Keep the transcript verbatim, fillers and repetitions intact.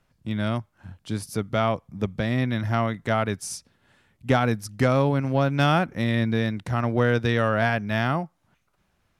you know, just about the band and how it got its got its go and whatnot, and then kind of where they are at now.